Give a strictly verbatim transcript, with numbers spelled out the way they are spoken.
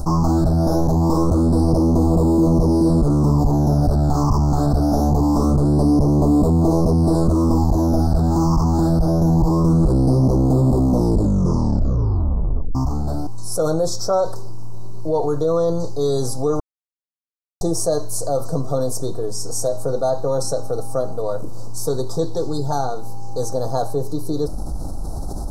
So in this truck, what we're doing is we're two sets of component speakers, a set for the back door, a set for the front door. So the kit that we have is going to have fifty feet of